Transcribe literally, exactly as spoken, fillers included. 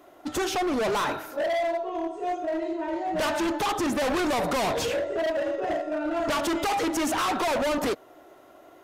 situation in your life that you thought is the will of God, that you thought it is how God wanted,